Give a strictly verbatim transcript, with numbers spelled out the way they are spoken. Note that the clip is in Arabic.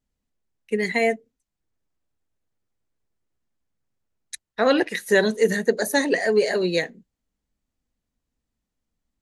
جناحات. هقول لك اختيارات، ايه ده هتبقى سهلة قوي قوي يعني.